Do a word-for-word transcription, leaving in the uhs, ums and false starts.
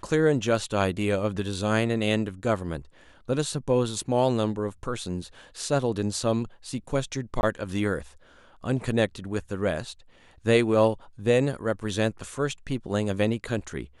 clear and just idea of the design and end of government, let us suppose a small number of persons settled in some sequestered part of the earth, unconnected with the rest. They will then represent the first peopling of any country,